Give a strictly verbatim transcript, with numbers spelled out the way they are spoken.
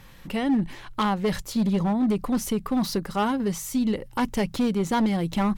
a averti l'Iran des conséquences graves s'il attaquait des Américains